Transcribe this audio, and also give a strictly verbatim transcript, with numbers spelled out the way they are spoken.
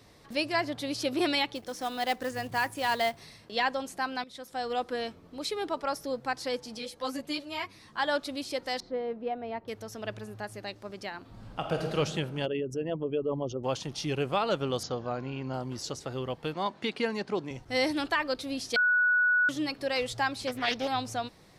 Wygrać oczywiście wiemy, jakie to są reprezentacje, ale jadąc tam na Mistrzostwa Europy musimy po prostu patrzeć gdzieś pozytywnie, ale oczywiście też wiemy, jakie to są reprezentacje, tak jak powiedziałam. Apetyt rośnie w miarę jedzenia, bo wiadomo, że właśnie ci rywale wylosowani na Mistrzostwach Europy, no piekielnie trudni. No tak, oczywiście. Drużyny, które już tam się znajdują, są